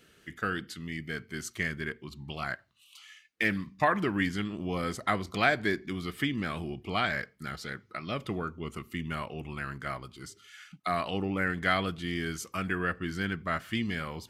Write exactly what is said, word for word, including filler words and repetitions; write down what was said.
occurred to me that this candidate was Black. And part of the reason was I was glad that it was a female who applied. And I said, I love to work with a female otolaryngologist. Uh, otolaryngology is underrepresented by females